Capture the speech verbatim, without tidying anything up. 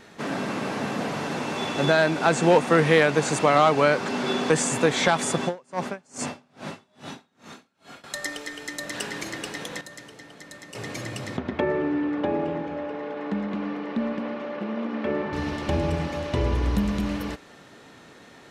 And then as you walk through here, this is where I work. This is the shaft supports office.